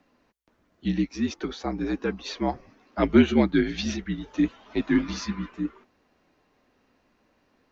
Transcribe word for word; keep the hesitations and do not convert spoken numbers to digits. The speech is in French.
Il existe au sein des établissements un besoin de visibilité et de lisibilité.